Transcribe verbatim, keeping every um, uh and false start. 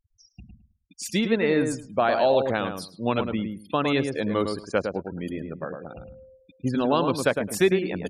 Stephen is, by all accounts, one of the funniest and most successful comedians of our time. He's an alum of Second City and the